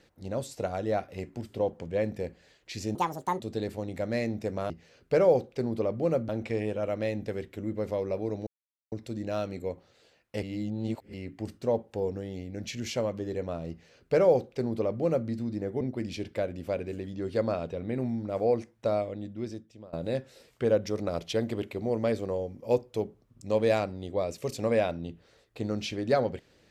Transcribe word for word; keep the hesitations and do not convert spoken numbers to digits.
in Australia e purtroppo ovviamente ci sentiamo soltanto telefonicamente, ma però ho ottenuto la buona anche raramente perché lui poi fa un lavoro mo- molto dinamico e, e purtroppo noi non ci riusciamo a vedere mai. Però ho ottenuto la buona abitudine comunque di cercare di fare delle videochiamate almeno una volta ogni due settimane per aggiornarci, anche perché mo ormai sono otto nove anni quasi, forse nove anni che non ci vediamo perché